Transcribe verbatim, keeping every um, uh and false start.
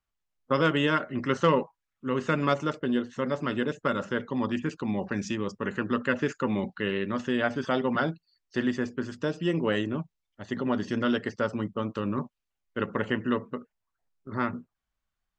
Todavía, incluso lo usan más las personas mayores para hacer, como dices, como ofensivos. Por ejemplo, que haces como que, no sé, haces algo mal, si le dices, pues estás bien, güey, ¿no? Así como diciéndole que estás muy tonto, ¿no? Pero, por ejemplo, p- ajá.